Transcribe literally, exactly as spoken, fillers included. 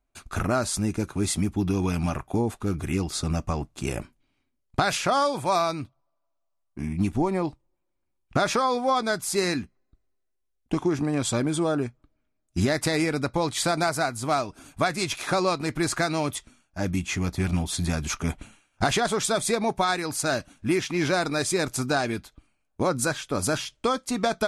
красный, как восьмипудовая морковка, грелся на полке. «Пошел вон!» «Не понял». «Пошел вон отсель!» «Так вы же меня сами звали». «Я тебя, Ирода, полчаса назад звал. Водички холодной плескануть!» — обидчиво отвернулся дядюшка. «А сейчас уж совсем упарился. Лишний жар на сердце давит. Вот за что, за что тебя-то